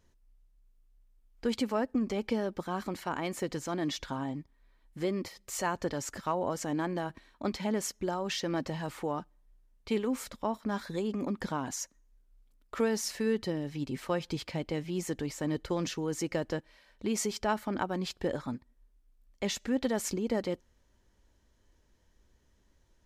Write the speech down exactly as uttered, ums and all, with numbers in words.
Durch die Wolkendecke brachen vereinzelte Sonnenstrahlen. Wind zerrte das Grau auseinander und helles Blau schimmerte hervor. Die Luft roch nach Regen und Gras. Chris fühlte, wie die Feuchtigkeit der Wiese durch seine Turnschuhe sickerte, ließ sich davon aber nicht beirren. Er spürte das Leder der